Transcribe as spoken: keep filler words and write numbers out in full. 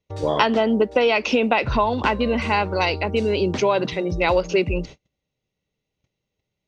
Wow. And then the day I came back home, I didn't have like, I didn't enjoy the Chinese New Year. I was sleeping